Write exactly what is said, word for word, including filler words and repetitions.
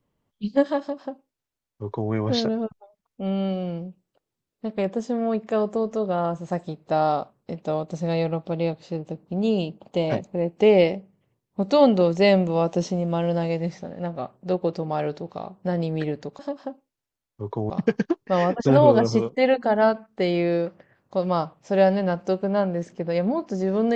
僕思いました。なるほど。うん。なんか私も一回弟が、さっき言った、えっと、私がヨーロッパ留学してる時に来はい。てくれて、ほとんど全部私に丸投げでしたね。なんか、どこ泊まるとか、何見るとか。僕思い、まあ私なるほど、の方が知っなるほど。てるからっていう、こうまあ、それはね、納得なんですけど、いや、もっと自分の